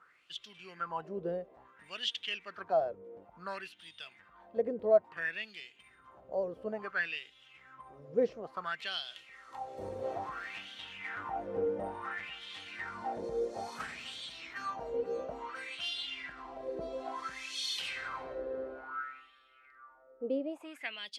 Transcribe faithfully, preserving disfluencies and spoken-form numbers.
Studio में मौजूद हैं वरिष्ठ खेल पत्रकार नॉरिस प्रीतम, लेकिन थोड़ा ठहरेंगे और सुनेंगे पहले विश्व समाचार। बीबीसी समाचार